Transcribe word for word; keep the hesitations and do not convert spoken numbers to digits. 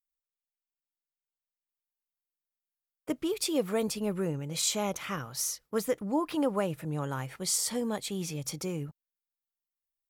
The beauty of renting a room in a shared house was that walking away from your life was so much easier to do.